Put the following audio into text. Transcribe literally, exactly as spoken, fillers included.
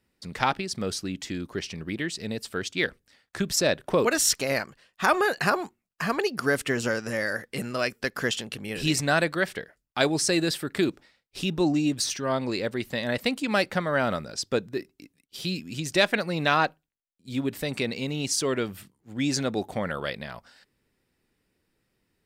copies, mostly to Christian readers, in its first year. Coop said, quote, "What a scam. How many, how, how many grifters are there in, like, the Christian community?" He's not a grifter. I will say this for Coop. He believes strongly everything, and I think you might come around on this, but the, he he's definitely not, you would think, in any sort of reasonable corner right now.